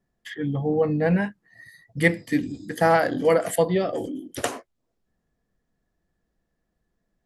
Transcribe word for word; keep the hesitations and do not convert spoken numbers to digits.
اللي هو ان انا جبت ال- بتاع الورقه فاضيه او